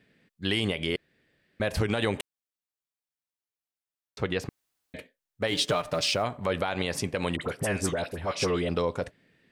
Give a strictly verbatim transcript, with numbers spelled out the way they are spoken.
lényegét, mert hogy nagyon hogy ezt be is tartassa, vagy bármilyen szinten mondjuk a cenzúrát, vagy hasonló ilyen dolgokat